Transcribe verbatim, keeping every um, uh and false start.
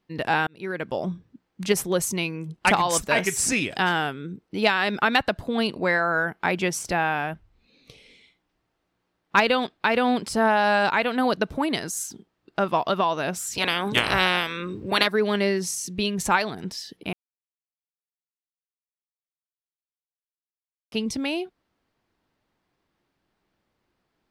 um, irritable just listening to all of this. I could see it. Um, yeah, I'm I'm at the point where I just uh, I don't I don't uh, I don't know what the point is of all of all this. You know, yeah. um, when everyone is being silent and talking to me.